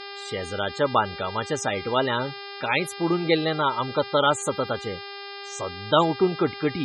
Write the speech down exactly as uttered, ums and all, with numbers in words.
शेजराच्या बांदकामाच्या सायटवाल्यांक कांयच पडून गेल्लें ना आमकां तरास जाता ताचे. सद्दां उठून कटकटी.